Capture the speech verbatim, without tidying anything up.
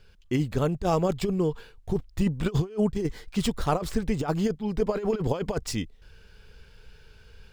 এই গানটা আমার জন্য খুব তীব্র হয়ে উঠে কিছু খারাপ স্মৃতি জাগিয়ে তুলতে পারে বলে ভয় পাচ্ছি।